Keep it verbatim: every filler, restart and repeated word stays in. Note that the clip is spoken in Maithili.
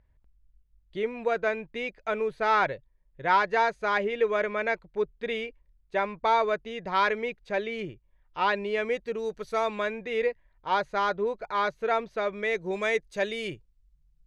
किंवदन्तीक अनुसार राजा साहिल वर्मनक पुत्री चम्पावती धार्मिक छलीह आ नियमित रूपसँ मन्दिर आ साधुक आश्रम सबमे घुमैत छलीह।